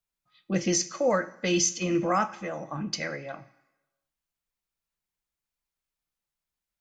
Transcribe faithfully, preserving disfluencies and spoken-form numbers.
with his court based in Brockville, Ontario.